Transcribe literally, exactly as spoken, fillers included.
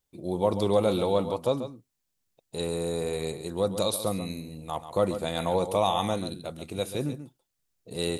وبرضه الولد اللي هو البطل، آه، الواد ده اصلا عبقري، فاهم يعني؟ هو طلع عمل قبل كده فيلم، آه،